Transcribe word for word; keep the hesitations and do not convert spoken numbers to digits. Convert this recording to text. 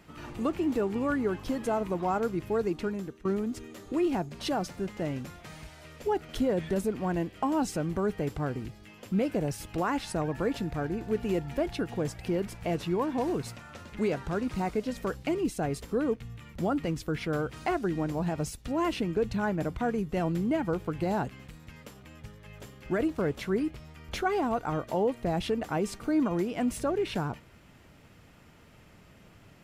Looking to lure your kids out of the water before they turn into prunes? We have just the thing. What kid doesn't want an awesome birthday party? Make it a splash celebration party with the Adventure Quest kids as your host. We have party packages for any sized group. One thing's for sure, everyone will have a splashing good time at a party they'll never forget. Ready for a treat? Try out our old-fashioned ice creamery and soda shop.